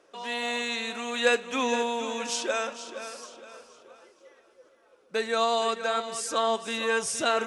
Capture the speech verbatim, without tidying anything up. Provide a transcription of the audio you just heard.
روی دوشش به یادم ساقی سر